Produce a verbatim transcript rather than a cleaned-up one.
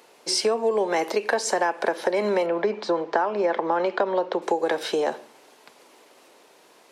La medició volumètrica serà preferentment horitzontal i harmònica amb la topografia.